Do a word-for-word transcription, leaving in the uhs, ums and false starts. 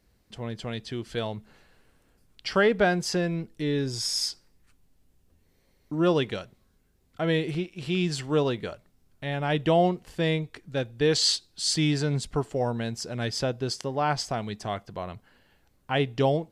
twenty twenty-two film. Trey Benson is really good. I mean, he he's really good. And I don't think that this season's performance, and I said this the last time we talked about him, I don't